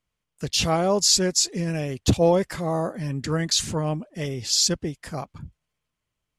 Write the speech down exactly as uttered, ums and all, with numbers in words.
The child sits in a toy car and drinks from a sippy cup.